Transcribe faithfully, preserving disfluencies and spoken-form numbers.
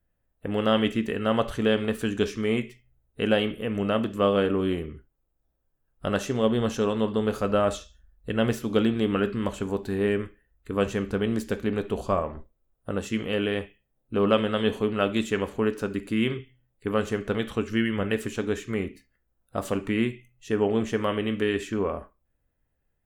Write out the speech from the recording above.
אמונה אמיתית אינה מתחילה עם נפש גשמית, אלא עם אמונה בדבר האלוהים. אנשים רבים אשר לא נולדו מחדש אינם מסוגלים להימלט ממחשבותיהם, כיוון שהם תמיד מסתכלים לתוכם. אנשים אלה לעולם אינם יכולים להגיד שהם הפכו לצדיקים, כיוון שהם תמיד חושבים עם הנפש הגשמית, אף על פי שהם אומרים שהם מאמינים בישוע.